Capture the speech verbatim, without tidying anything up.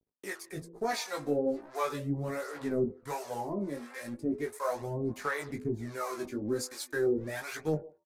it's it's questionable whether you want to, you know, go long and, and take it for a long trade because you know that your risk is fairly manageable.